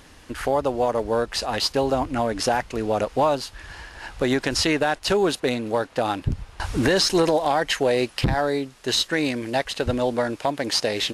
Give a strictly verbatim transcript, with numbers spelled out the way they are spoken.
For the waterworks, I still don't know exactly what it was, but you can see that too is being worked on. This little archway carried the stream next to the Millburn pumping station.